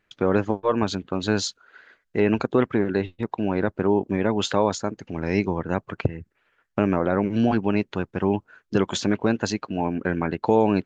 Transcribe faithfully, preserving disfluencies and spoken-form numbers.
peores formas. Entonces, eh, nunca tuve el privilegio como de ir a Perú. Me hubiera gustado bastante, como le digo, ¿verdad? Porque, bueno, me hablaron muy bonito de Perú, de lo que usted me cuenta, así como el malecón y